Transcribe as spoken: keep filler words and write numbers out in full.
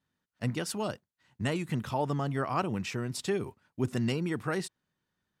And guess what? Now you can call them on your auto insurance too with the Name Your Price.